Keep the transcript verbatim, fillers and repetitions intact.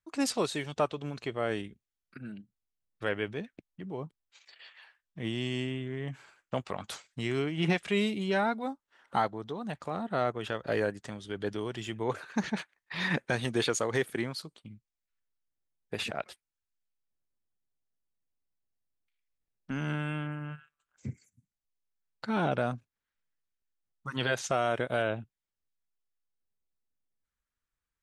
O que nem você falou, se juntar todo mundo que vai, vai beber, de boa. E então pronto. E, e refri e água. Água eu dou, né? Claro, a água já. Aí ali tem os bebedores de boa. A gente deixa só o refri e um suquinho. Fechado. Hum, cara, aniversário, é.